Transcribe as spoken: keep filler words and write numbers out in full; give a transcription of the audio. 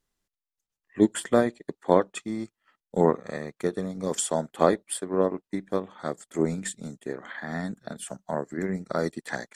Looks like a party or a gathering of some type. Several people have drinks in their hand and some are wearing I D tags.